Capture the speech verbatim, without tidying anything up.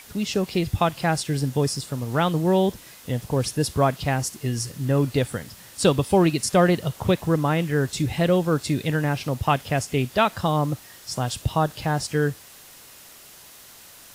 We showcase podcasters and voices from around the world, and of course, this broadcast is no different. So before we get started, a quick reminder to head over to international podcast day dot com slash podcaster